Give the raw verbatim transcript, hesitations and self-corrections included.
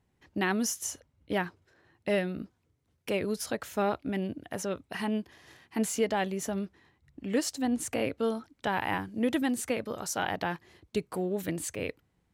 nærmest ja, øhm, gav udtryk for. Men altså, han, han siger, der er ligesom lystvenskabet, der er nyttevenskabet, og så er der det gode venskab.